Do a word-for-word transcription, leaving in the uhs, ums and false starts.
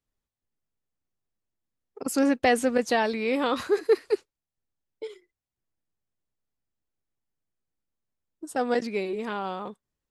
उसमें से पैसे बचा लिए, हाँ। समझ गई, हाँ।